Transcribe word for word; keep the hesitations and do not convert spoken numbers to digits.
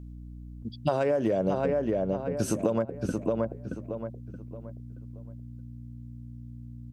Hayal yani. Hayal yani. Kısıtlama, kısıtlama, kısıtlama, kısıtlama, kısıtlama.